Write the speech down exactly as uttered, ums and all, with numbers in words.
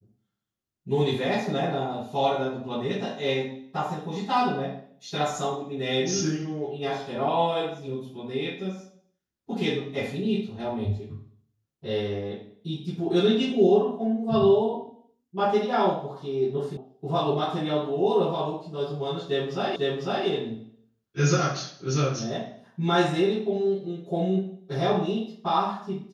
no universo, né, na, fora do planeta, está sendo cogitado, né? Extração de minérios no, em asteroides, em outros planetas, porque é finito, realmente. É, e, tipo, eu não digo o ouro como um valor material, porque no final, o valor material do ouro é o valor que nós humanos demos a, demos a ele. Exato, exato. Né? Mas ele como, um, como realmente parte